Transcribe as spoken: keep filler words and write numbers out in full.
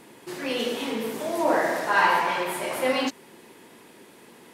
three and four, five and six. Then we